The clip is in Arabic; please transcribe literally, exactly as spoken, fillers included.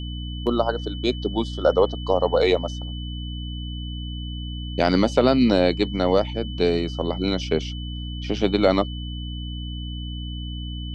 كل حاجة في البيت تبوظ في الأدوات الكهربائية مثلا. يعني مثلا جبنا واحد يصلح لنا الشاشة. الشاشة دي لقيناها